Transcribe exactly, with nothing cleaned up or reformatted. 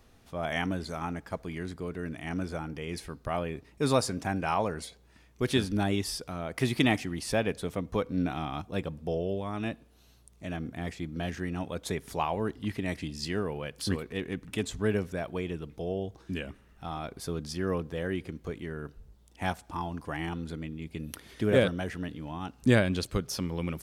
uh, Amazon a couple years ago during the Amazon days for probably, it was less than ten dollars, which is nice because uh, you can actually reset it. So if I'm putting uh, like a bowl on it and I'm actually measuring out, let's say flour, you can actually zero it. So it, it gets rid of that weight of the bowl. Yeah. Uh, so it's zeroed there. You can put your half pound grams. I mean, you can do whatever yeah. measurement you want. Yeah, and just put some aluminum